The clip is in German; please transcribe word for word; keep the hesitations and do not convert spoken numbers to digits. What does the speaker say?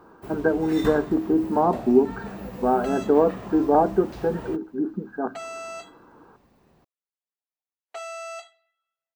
An der Universität Marburg war er dort Privatdozent und Wissenschaftsprofessor.